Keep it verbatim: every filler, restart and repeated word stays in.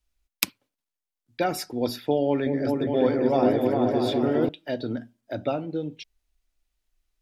Dusk was falling as the boy arrived with his herd at an abandoned